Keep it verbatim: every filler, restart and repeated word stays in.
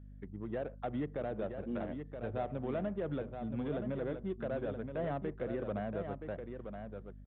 कि यार अब ये करा जा सकता है, जैसा आपने बोला ना कि अब लग, मुझे लगने लगा कि ये करा जा सकता है, यहाँ पे करियर बनाया जा सकता है, करियर बनाया जा सकता है।